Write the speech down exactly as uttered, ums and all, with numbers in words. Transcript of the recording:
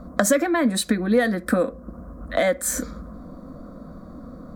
Og så kan man jo spekulere lidt på, at